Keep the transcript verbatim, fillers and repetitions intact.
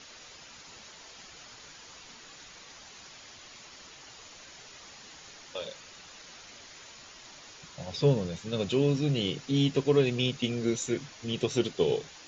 はい。あ、そうなんですね。なんか上手に、いいところでミーティングす、ミートすると、